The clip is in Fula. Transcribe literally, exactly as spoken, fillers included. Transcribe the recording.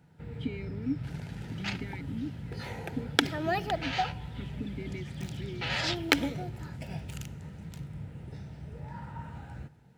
kerol didaɗi hakkunde lesdi je